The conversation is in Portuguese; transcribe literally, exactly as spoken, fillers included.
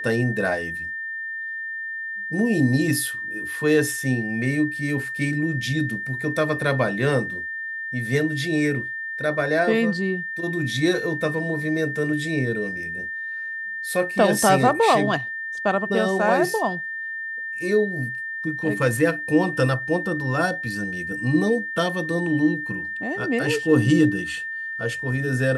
tá em Drive. No início, foi assim, meio que eu fiquei iludido, porque eu estava trabalhando e vendo dinheiro. Trabalhava, Entendi. todo dia eu estava movimentando dinheiro, amiga. Só que Então tava assim, bom, chegou. ué. Se parar pra Não, pensar, é mas bom. eu fui co- É, fazer a conta na ponta do lápis, amiga. Não estava dando lucro. é A- As mesmo? corridas, as corridas